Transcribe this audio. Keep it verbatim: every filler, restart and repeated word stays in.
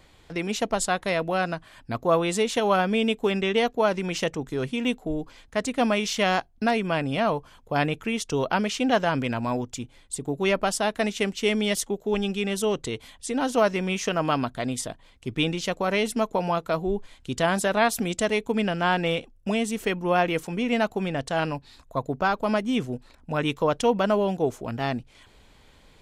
adhimisha Pasaka ya Bwana na kuwawezesha waamini kuendelea kuadhimisha tukio hili kuu katika maisha na imani yao, kwani Kristo ameshinda dhambi na mauti. Sikukuu ya Pasaka ni chemchemi ya sikukuu nyingine zote zinazoadhimishwa na Mama Kanisa. Kipindi cha Kwaresma kwa mwaka huu kitaanza rasmi tarehe kumi na nane mwezi Februari elfu mbili na kumi na tano kwa kupakwa majivu, mwaliko wa toba na uongofu wa ndani.